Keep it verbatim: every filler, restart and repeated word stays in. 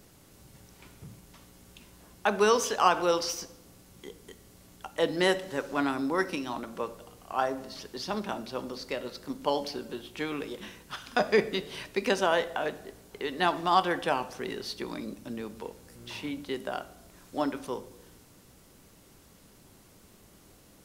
I will, I will admit that when I'm working on a book, I sometimes almost get as compulsive as Julie. Because I, I, now Madhur Jaffrey is doing a new book. She did that wonderful